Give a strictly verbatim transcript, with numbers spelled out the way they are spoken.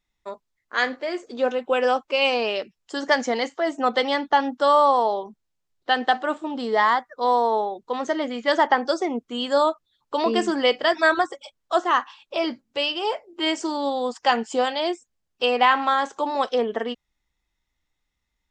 Antes yo recuerdo que sus canciones pues no tenían tanto, tanta profundidad o, ¿cómo se les dice? O sea, tanto sentido, como que sus Sí, letras nada más, eh, o sea, el pegue de sus canciones era más como el ritmo